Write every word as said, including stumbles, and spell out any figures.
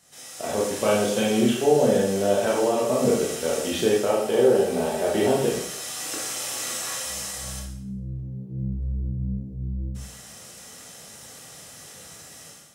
I hope you find this thing useful and uh, have a lot of fun with it. Uh, be safe out there and uh, happy hunting.